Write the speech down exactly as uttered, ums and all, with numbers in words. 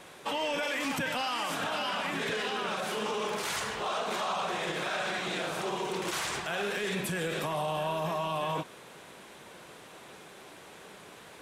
طول الانتقام الانتقام